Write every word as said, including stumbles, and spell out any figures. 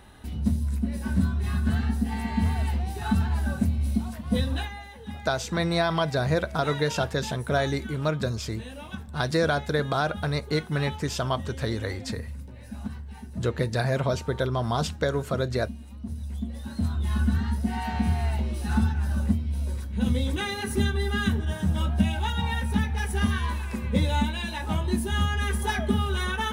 તાસ્મેનિયામાં જાહેર આરોગ્ય સાથે સંકળાયેલી ઇમરજન્સી આજે રાત્રે બાર અને એક મિનિટથી સમાપ્ત થઈ રહી છે. જોકે જાહેર હોસ્પિટલમાં માસ્ક પહેરવું ફરજિયાત.